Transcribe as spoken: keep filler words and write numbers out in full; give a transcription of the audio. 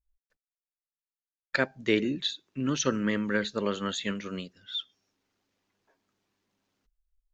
Cap d'ells no són membres de les Nacions Unides.